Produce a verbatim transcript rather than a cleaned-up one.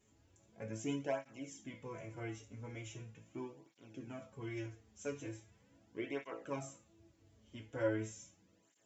At the same time, these people encourage information to flow into North Korea, such as radio broadcasts, he parries.